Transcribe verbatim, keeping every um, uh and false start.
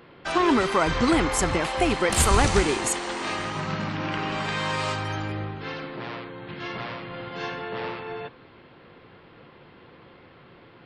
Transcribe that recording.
clamor for a glimpse of their favorite celebrities.